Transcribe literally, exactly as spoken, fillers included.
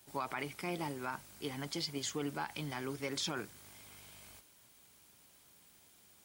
o aparezca el alba y la noche se disuelva en la luz del sol.